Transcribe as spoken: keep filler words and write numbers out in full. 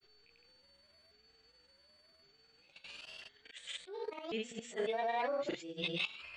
Что творится в Беларуси?